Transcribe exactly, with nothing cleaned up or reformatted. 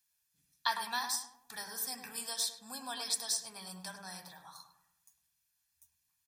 Además, producen ruidos muy molestos en el entorno de trabajo.